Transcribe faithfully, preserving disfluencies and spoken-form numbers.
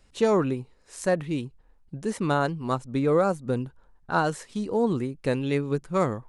"Surely," said he, "this man must be your husband, as he only can live with her."